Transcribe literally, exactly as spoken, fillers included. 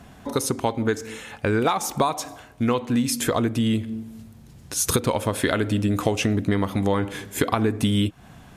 Podcast supporten willst. Last but not least, für alle, die das dritte Offer, für alle, die den Coaching mit mir machen wollen, für alle, die